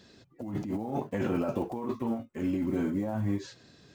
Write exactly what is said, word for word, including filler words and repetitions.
Cultivó el relato corto, el libro de viajes.